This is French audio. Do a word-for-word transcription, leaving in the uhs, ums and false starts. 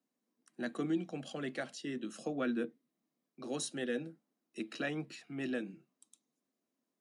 La commune comprend les quartiers de Frohwalde, Großmehlen et Kleinkmehlen.